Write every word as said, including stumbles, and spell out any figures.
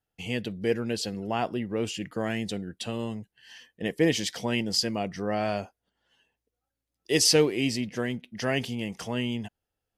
hint of bitterness and lightly roasted grains on your tongue, and it finishes clean and semi-dry. It's so easy drink, drinking and clean.